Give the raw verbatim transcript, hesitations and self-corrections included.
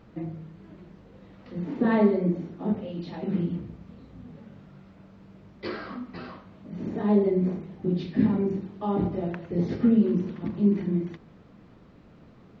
The silence of H I V. The silence which comes after the screams of intimacy.